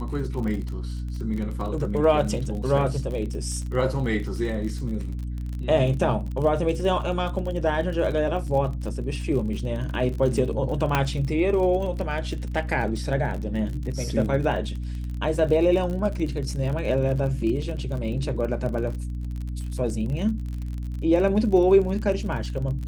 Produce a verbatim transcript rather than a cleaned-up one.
uma coisa Tomatoes, se não me engano fala também. Rotten, é Rotten Tomatoes. Rotten Tomatoes, é isso mesmo. É, então, o Rotten Tomatoes é uma comunidade onde a galera vota sobre os filmes, né? Aí pode ser um tomate inteiro ou um tomate tacado, estragado, né? Depende Sim. da qualidade. A Isabela, ela é uma crítica de cinema, ela é da Veja antigamente, agora ela trabalha sozinha. E ela é muito boa e muito carismática. É uma